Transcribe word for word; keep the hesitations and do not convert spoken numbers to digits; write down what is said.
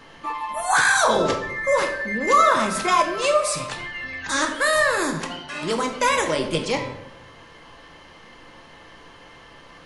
Whoa! What was that music? Uh-huh. You went that way, did you?